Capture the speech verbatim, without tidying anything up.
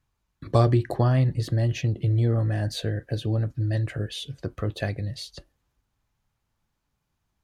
Bobby Quine is mentioned in "Neuromancer" as one of the mentors of the protagonist.